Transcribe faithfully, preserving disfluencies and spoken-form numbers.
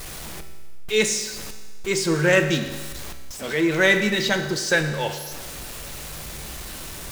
is is ready. Okay, ready na siyang to send off.